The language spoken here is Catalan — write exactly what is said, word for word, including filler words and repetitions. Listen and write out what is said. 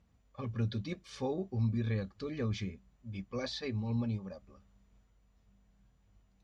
El prototip fou un bireactor lleuger, biplaça i molt maniobrable.